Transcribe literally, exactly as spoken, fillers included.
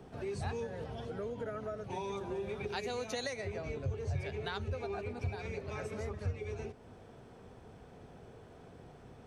लोगों ग्राउंड वाला अच्छा वो चले गए क्या मतलब? अच्छा नाम तो बता दो, मैं तो नाम नहीं पता।